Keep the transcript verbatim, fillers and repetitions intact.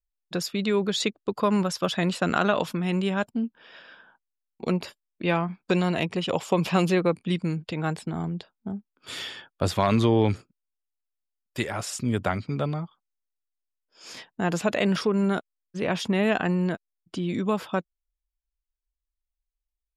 das Video geschickt bekommen, was wahrscheinlich dann alle auf dem Handy hatten. Und ja, bin dann eigentlich auch vorm Fernseher geblieben den ganzen Abend. Ja. Was waren so die ersten Gedanken danach? Na, das hat einen schon sehr schnell an die Überfahrt